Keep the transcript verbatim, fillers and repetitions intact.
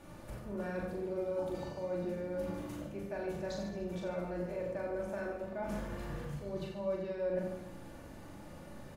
mert úgy gondoltuk, hogy a kiszállításnak nincs olyan nagy értelme számunkra, úgyhogy